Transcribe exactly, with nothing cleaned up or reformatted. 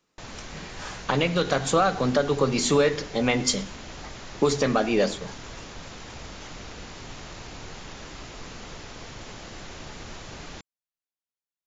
Anekdotatxoa kontatuko dizuet hementxe, uzten badidazue.